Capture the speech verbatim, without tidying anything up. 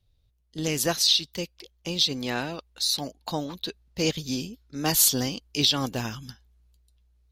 Les architectes-ingénieurs sont Comte, Perrier, Masselin et gendarmes.